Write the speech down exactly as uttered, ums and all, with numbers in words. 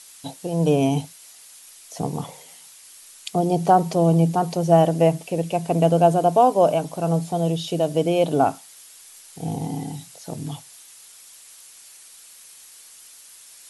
Quindi, insomma, ogni tanto ogni tanto serve, anche perché ha cambiato casa da poco e ancora non sono riuscita a vederla. Eh, insomma.